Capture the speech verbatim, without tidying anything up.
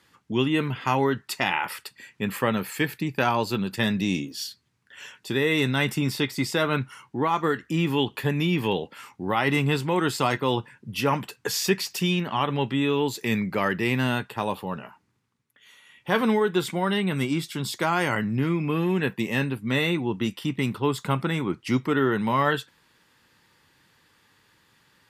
William Howard Taft in front of fifty thousand attendees. Today, in nineteen sixty-seven, Robert Evel Knievel, riding his motorcycle, jumped sixteen automobiles in Gardena, California. Heavenward this morning in the eastern sky, our new moon at the end of May will be keeping close company with Jupiter and Mars.